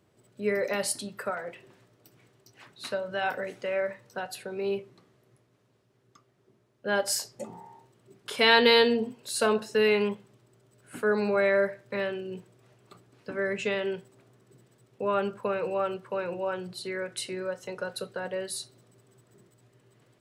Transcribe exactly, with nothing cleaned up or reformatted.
your S D card. So that right there, that's for me. That's Canon something firmware and the version one point one point one zero two, I think that's what that is.